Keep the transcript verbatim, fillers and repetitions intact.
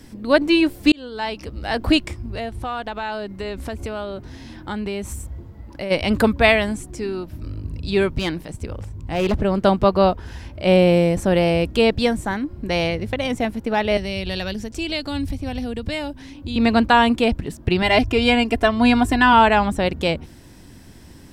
What do you feel like? A quick uh, thought about the festival on this uh, in comparison to European festivals. Ahí les pregunto un poco eh, sobre qué piensan de diferencias en festivales de Lollapalooza Chile con festivales europeos, y me contaban que es primera vez que vienen, que están muy emocionados. Ahora vamos a ver qué